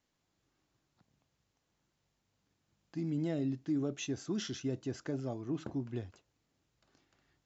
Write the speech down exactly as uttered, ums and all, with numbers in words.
ты меня или ты вообще слышишь я тебе сказал русскую блядь